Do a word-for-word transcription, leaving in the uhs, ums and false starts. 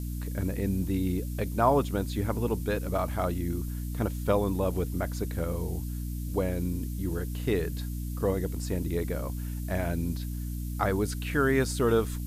And in the acknowledgments, you have a little bit about how you kind of fell in love with Mexico when you were a kid growing up in San Diego. And I was curious sort of